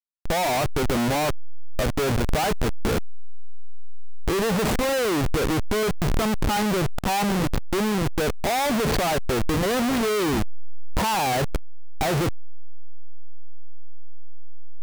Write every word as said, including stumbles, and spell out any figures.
cross as a mark of their discipleship. It is a phrase that refers to some kind of common experience that all disciples in every age had as a